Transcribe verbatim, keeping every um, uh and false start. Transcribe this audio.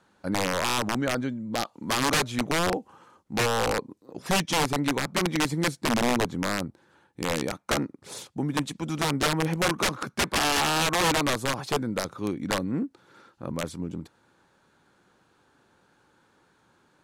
아니에요. 아, 몸이 완전 마, 망가지고 뭐 후유증이 생기고 합병증이 생겼을 때 먹는 거지만 예, 약간 몸이 좀 찌뿌두두한데 한번 해볼까? 그때 바로 일어나서 하셔야 된다. 그 이런 어, 말씀을 좀